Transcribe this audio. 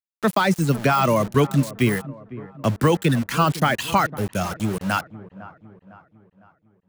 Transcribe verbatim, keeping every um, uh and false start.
sacrifices of God are a broken spirit, a broken and contrite heart, O God, you will not.